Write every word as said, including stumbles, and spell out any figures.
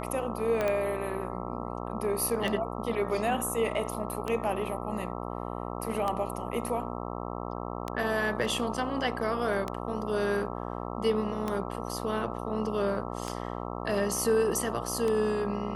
facteur de, euh, de selon moi, ce qui est le bonheur, c'est être entouré par les gens qu'on aime. Toujours important. Et toi? Euh, bah, je suis entièrement d'accord. euh, prendre euh, des moments euh, pour soi, prendre, euh, euh, se, savoir se,